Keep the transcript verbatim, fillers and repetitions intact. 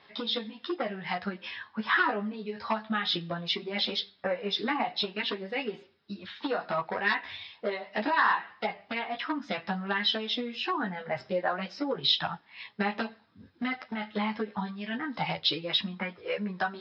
Később még kiderülhet, hogy, hogy három, négy, öt, hat másikban is ügyes, és, és lehetséges, hogy az egész fiatal korát rátette egy hangszertanulásra, és ő soha nem lesz például egy szólista, mert, a, mert, mert lehet, hogy annyira nem tehetséges, mint, egy, mint ami